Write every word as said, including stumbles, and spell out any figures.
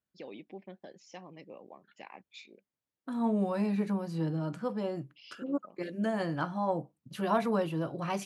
有一部分很像那个王佳芝。啊，我也是这么觉得，特别特是的。别嫩，然后主要是我也觉得我还